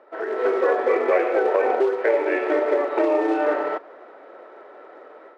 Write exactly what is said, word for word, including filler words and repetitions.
The night will hunt and lead to consume.